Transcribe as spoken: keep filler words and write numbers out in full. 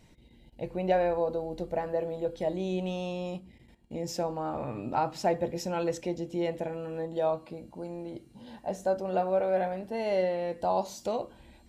e quindi avevo dovuto prendermi gli occhialini, insomma, ah, sai perché sennò le schegge ti entrano negli occhi, quindi è stato un lavoro veramente tosto,